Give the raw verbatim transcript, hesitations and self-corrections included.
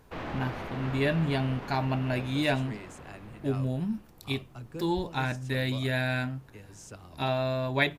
Nah, kemudian yang common lagi, yang umum itu ada yang uh, white